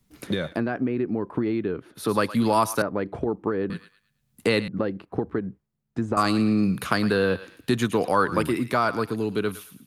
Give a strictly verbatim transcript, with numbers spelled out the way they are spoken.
Yeah. And that made it more creative. So like you lost that like corporate ed like corporate design kind of digital art. Like it, it got like a little bit of